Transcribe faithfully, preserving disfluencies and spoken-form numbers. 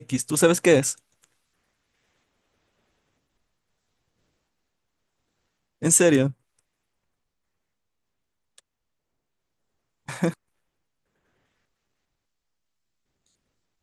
X, ¿tú sabes qué es? ¿En serio?